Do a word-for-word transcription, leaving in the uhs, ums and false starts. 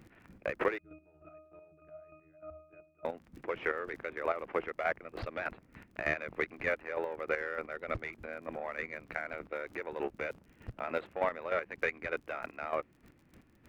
Hey, pretty... Don't push her because you're allowed to push her back into the cement. And if we can get Hill over there and they're going to meet in the morning and kind of uh, give a little bit on this formula, I think they can get it done. Now, if